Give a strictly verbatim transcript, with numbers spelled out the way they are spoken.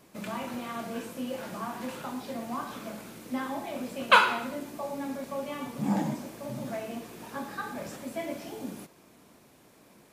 Right now, they see a lot of dysfunction in Washington. Not only are we seeing the president's poll numbers go down, but the president's approval rating of Congress is in the teens.